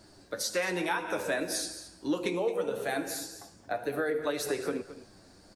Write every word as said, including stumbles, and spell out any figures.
But standing at the fence, looking over the fence, at the very place they couldn't